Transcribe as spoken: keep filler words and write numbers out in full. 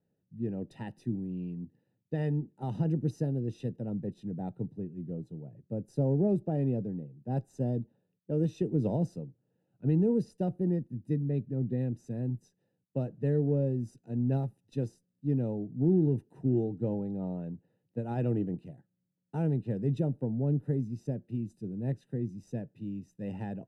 you know, Tatooine, then one hundred percent of the shit that I'm bitching about completely goes away. But so Rose by any other name. That said, yo, this shit was awesome. I mean, there was stuff in it that didn't make no damn sense, but there was enough just, you know, rule of cool going on that I don't even care. I don't even care. They jumped from one crazy set piece to the next crazy set piece. They had